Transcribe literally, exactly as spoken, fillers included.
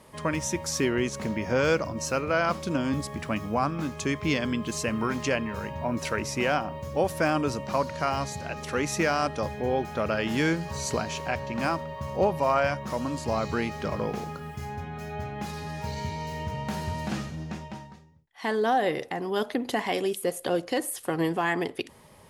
twenty-six series can be heard on Saturday afternoons between one and two p.m. in December and January on three C R, or found as a podcast at three c r dot org dot a u slash acting up or via commons library dot org. Hello and welcome to Hayley Sestokis from Environment Victoria.